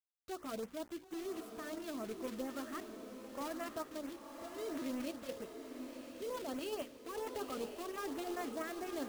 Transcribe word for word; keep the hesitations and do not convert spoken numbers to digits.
पर्यटकहरूप्रति केही स्थानीयहरूको व्यवहार कर्नाटकमा निकै घृणित देखे किनभने पर्यटकहरू कर्नाटकमा जान्दैन